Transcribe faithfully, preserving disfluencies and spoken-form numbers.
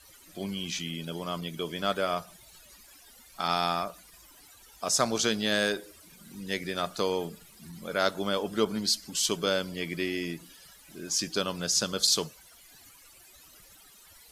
poníží, nebo nám někdo vynadá. A, a samozřejmě někdy na to reagujeme obdobným způsobem, někdy si to jenom neseme v sobě.